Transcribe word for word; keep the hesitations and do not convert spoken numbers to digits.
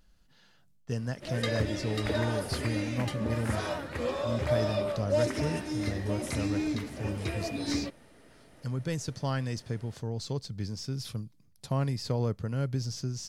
then that candidate is all yours. We are not a middleman. You pay them directly and they work directly for your business. And we've been supplying these people for all sorts of businesses, from tiny solopreneur businesses